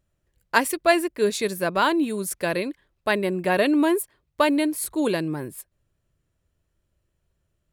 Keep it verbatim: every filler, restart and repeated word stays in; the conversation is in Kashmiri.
اسہِ پزِ کٲشِر زبان یوٗز کرٕنۍ پننٮ۪ن گرن منٛز پننٮ۪ن سکوٗلن منٛز۔